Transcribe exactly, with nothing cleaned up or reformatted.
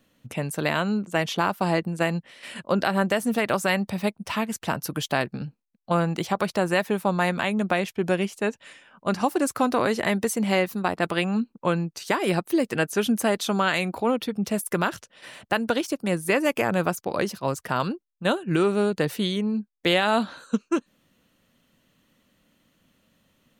kennenzulernen, sein Schlafverhalten, sein und anhand dessen vielleicht auch seinen perfekten Tagesplan zu gestalten. Und ich habe euch da sehr viel von meinem eigenen Beispiel berichtet und hoffe, das konnte euch ein bisschen helfen, weiterbringen. Und ja, ihr habt vielleicht in der Zwischenzeit schon mal einen Chronotypentest gemacht. Dann berichtet mir sehr, sehr gerne, was bei euch rauskam. Ne? Löwe, Delfin, Bär.